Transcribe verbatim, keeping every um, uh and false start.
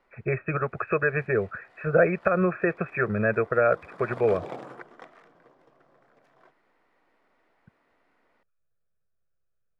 esse grupo que sobreviveu. Isso daí tá no sexto filme, né? Deu pra... ficou de boa.